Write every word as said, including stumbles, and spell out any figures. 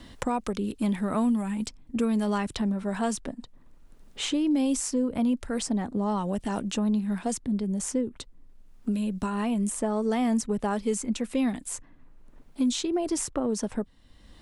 property in her own right during the lifetime of her husband. She may sue any person at law without joining her husband in the suit, may buy and sell lands without his interference, and she may dispose of her